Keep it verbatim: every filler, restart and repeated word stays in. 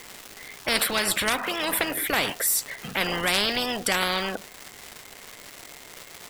It was dropping off in flakes and raining down